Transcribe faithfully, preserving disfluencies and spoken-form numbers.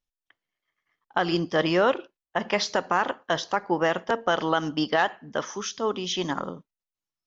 A l'interior, aquesta part està coberta per l'embigat de fusta original.